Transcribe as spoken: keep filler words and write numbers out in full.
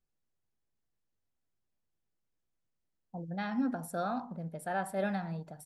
Alguna vez me pasó de empezar a hacer una meditación